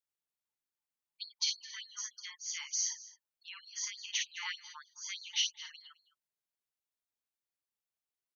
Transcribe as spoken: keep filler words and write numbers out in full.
In two thousand six, U S H one Z H W